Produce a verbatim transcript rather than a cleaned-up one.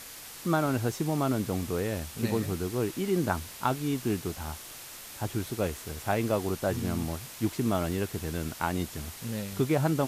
십만 원에서 십오만 원 정도의 기본소득을 네. 일 인당 아기들도 다 다 줄 수가 있어요. 사 인 가구로 따지면 음. 뭐 육십만 원 이렇게 되는 안이죠. 네. 그게 한 덩